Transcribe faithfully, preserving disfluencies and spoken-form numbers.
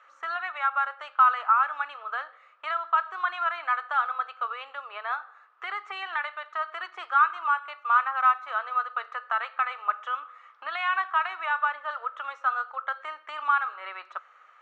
சில்லறை வியாபாரத்தை காலை ஆறு மணி முதல் இரவு பத்து மணி வரை நடத்த அனுமதிக்க வேண்டும் என திருச்சியில் நடைபெற்ற திருச்சி காந்தி மார்க்கெட் மாநகராட்சி அனுமதி பெற்ற தரைக்கடை மற்றும் நிலையான கடை வியாபாரிகள் ஒற்றுமை சங்க கூட்டத்தில் தீர்மானம் நிறைவேற்றப்பட்டது.